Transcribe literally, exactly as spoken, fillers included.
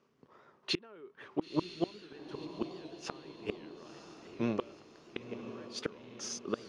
Do you know, we, we wandered into a weird side here, right? Mm. But in restaurants, they